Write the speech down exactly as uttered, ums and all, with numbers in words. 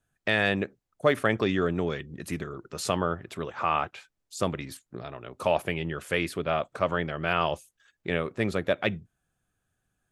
And quite frankly, you're annoyed. It's either the summer, it's really hot, somebody's, I don't know, coughing in your face without covering their mouth, you know, things like that. I